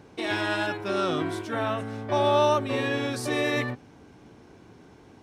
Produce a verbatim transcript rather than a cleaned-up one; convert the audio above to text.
Anthems drown all music.